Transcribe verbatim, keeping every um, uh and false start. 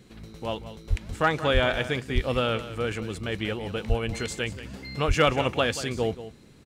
Well, frankly, I, I think the other version was maybe a little bit more interesting. I'm not sure I'd want to play a single